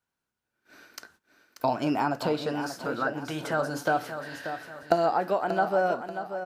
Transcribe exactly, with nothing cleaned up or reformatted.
Oh, in annotations, oh, in annotations like the details and stuff. Uh, I got another. Uh, I got another